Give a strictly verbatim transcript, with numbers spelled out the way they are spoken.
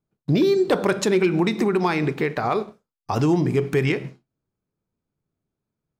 நீண்ட பிரச்சனைகள் முடித்து விடுமா என்று கேட்டால் அதுவும் மிகப்பெரிய